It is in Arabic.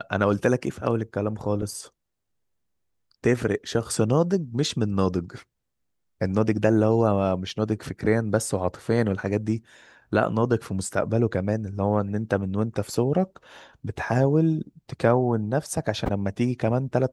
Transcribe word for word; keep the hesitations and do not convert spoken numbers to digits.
انا قلت لك ايه في اول الكلام خالص؟ تفرق شخص ناضج مش من ناضج. الناضج ده اللي هو مش ناضج فكريا بس وعاطفيا والحاجات دي، لا، ناضج في مستقبله كمان، اللي هو ان انت من وانت في صغرك بتحاول تكون نفسك عشان لما تيجي كمان تلات